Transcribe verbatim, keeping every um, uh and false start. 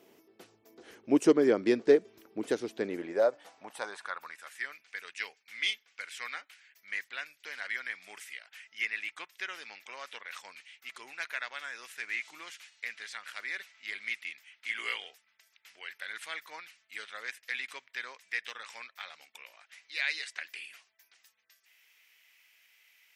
Mucho medio ambiente, mucha sostenibilidad, mucha descarbonización, pero yo, mi persona, me planto en avión en Murcia y en helicóptero de Moncloa a Torrejón y con una caravana de doce vehículos entre San Javier y el Mitin y luego vuelta en el Falcon y otra vez helicóptero de Torrejón a la Moncloa. Y ahí está el tío.